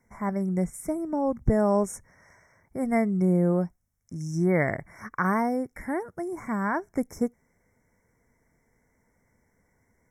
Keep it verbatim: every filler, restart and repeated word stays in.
having the same old bills in a new year. I currently have the kitchen